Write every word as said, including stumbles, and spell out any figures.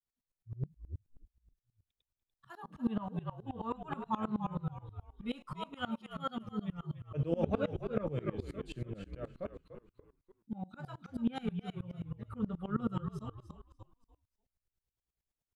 화장품이라고 얼굴에 바르는 메이크업이랑 기타 화장품이랑. 아, 너가 화장품이라고 얘기했어? 질문할 때 아까? 어, 화장품이야 이게. 그럼 너 뭘로 들었어?